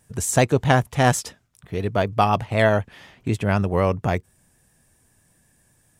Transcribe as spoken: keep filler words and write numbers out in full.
The psychopath test, created by Bob Hare, used around the world by